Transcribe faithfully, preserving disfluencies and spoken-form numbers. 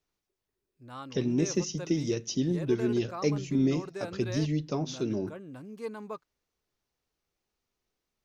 Quelle nécessité y a-t-il de venir exhumer après dix-huit ans ce nom?